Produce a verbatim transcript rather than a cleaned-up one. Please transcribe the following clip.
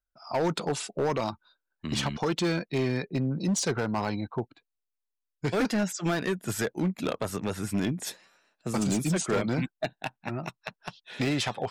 out of order. Mhm. Ich habe heute äh, in Instagram mal reingeguckt. Heute hast du mein Insta, das ist ja unglaublich. Was, was ist ein Insta? Was, was ist ein Instagram? Insta, ne? Ja. Nee, ich habe auch